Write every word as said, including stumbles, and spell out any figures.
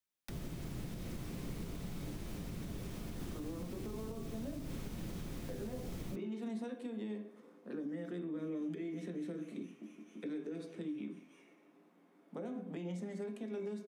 બે નિશાની સરખી છે એટલે મેં કર્યું બે નિશાની સરખી એટલે દસ થઈ ગયું. બરાબર, બે નિશાની સરખી એટલે દસ